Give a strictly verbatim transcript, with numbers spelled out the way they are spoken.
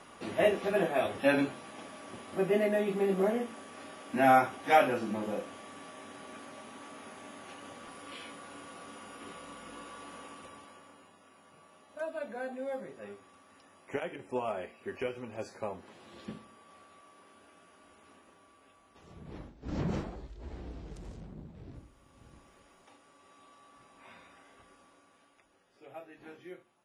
In heaven, heaven or hell? Heaven. But then they know you committed murder? Nah, God doesn't know that. I thought God knew everything. Dragonfly, your judgment has come. So how'd they judge you?